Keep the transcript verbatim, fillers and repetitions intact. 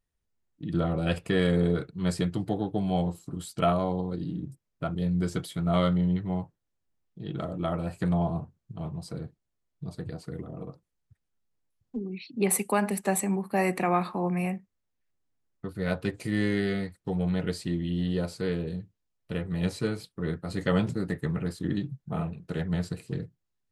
Y la verdad es que me siento un poco como frustrado y también decepcionado de mí mismo. Y la, la verdad es que no, no, no sé, no sé qué hacer, la verdad. Uy, ¿y hace cuánto estás en busca de trabajo, Miguel? Pues fíjate que como me recibí hace tres meses, pues básicamente desde que me recibí, van tres meses que,